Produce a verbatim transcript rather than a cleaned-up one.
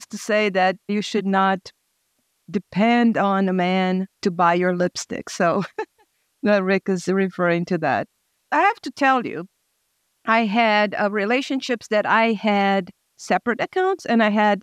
to say that you should not depend on a man to buy your lipstick. So Rick is referring to that. I have to tell you, I had uh, relationships that I had separate accounts and I had